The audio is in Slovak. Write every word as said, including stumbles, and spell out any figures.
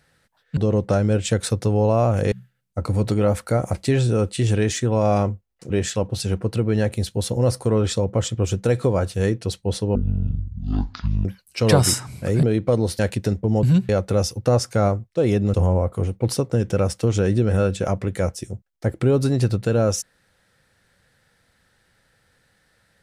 Dorota Emerčiak sa to volá, hej, ako fotografka a tiež, tiež riešila, riešila proste, že potrebuje nejakým spôsobom, u nás skoro riešila opačne, pretože trekovať, hej, to spôsobom, čo Čas. robí. Hej, vypadlo z nejaký ten pomoc mm-hmm. a teraz otázka, to je jedno toho, akože podstatné je teraz to, že ideme hľadať že aplikáciu. Tak prirodzene to teraz